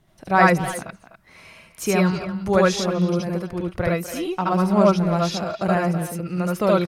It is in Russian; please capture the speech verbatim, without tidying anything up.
разница, тем больше вам нужно этот путь пройти, а, возможно, ваша разница настолько